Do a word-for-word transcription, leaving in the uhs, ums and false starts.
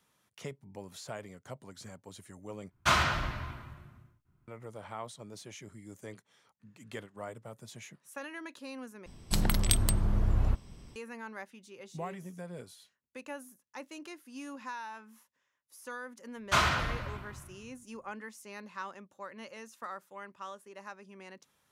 capable of citing a couple examples if you're willing. Senator of the House on this issue who you think get it right about this issue? Senator McCain was amazing on refugee issues. Why do you think that is? Because I think if you have served in the military overseas, you understand how important it is for our foreign policy to have a humanitarian